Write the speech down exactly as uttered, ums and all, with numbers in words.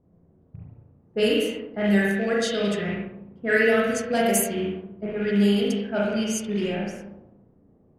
Faith and their four children carried on his legacy at the renamed Hubley Studios.